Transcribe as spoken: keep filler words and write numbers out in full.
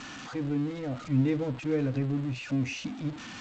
prévenir une éventuelle révolution chiite